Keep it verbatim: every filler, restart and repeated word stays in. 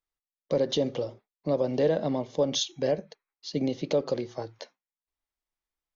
Per exemple, la bandera amb el fons verd significa el califat.